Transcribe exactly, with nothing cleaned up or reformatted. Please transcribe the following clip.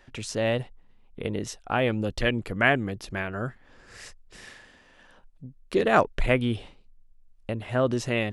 Doctor said, in his I am the Ten Commandments manner. Get out, Peggy, and held his hand.